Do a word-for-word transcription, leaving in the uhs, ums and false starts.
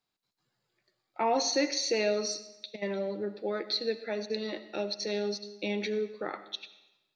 All six sales channel report to the President of Sales Andrew Crouch.